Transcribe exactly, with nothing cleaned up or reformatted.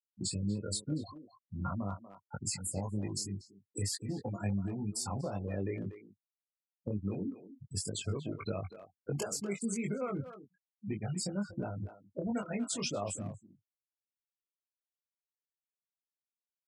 bis er mir das Buch, Mama hat es ihm vorgelesen, es ging um einen jungen Zauberlehrling. Und nun ist das Hörbuch da. Das möchten Sie hören, die ganze Nacht lang, ohne einzuschlafen.